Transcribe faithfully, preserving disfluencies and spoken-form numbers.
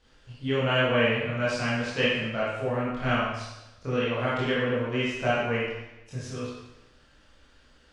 You and I weigh, unless I am mistaken, about four hundred pounds, so that you'll have to get rid of at least that weight, since it was